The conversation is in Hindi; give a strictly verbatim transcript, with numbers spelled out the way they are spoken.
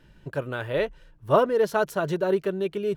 करना है वह मेरे साथ साझेदारी करने के लिए